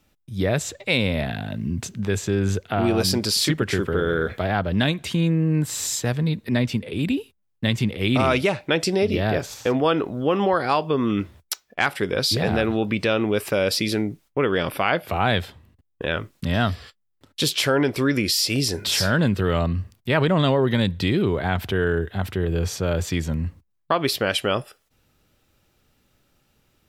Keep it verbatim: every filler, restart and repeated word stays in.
Yes, and this is um, we listened to Super, Super Trooper. Trooper by ABBA, nineteen seventy, nineteen eighty, nineteen eighty. Uh, yeah, nineteen eighty. Yes, yeah. And one one more album after this, yeah. and then we'll be done with uh, season. What are we on? Five. Five. Yeah. Yeah. Just churning through these seasons. Churning through them. Yeah, we don't know what we're gonna do after after this uh, season. Probably Smash Mouth.